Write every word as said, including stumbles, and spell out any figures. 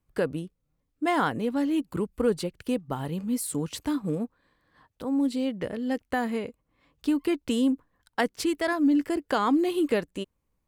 کبھی میں آنے والے گروپ پروجیکٹ کے بارے میں سوچتا ہوں تو مجھے ڈر لگتا ہے کیونکہ ٹیم اچھی طرح مل کر کام نہیں کرتی۔